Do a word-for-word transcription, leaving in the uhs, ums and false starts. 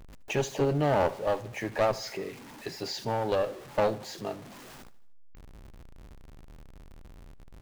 Just to the north of Drygalski is the smaller Boltzmann.